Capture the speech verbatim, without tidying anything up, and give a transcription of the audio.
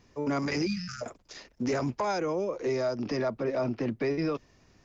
una medida de amparo eh, ante, la, ante el pedido